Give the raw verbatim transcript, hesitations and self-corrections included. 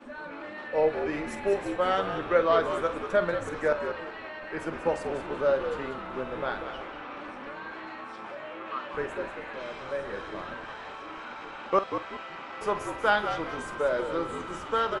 of the sports fan who realises that with ten minutes to go, it's impossible for their team to win the match. Basically, many a time. But substantial despair. So there's a despair that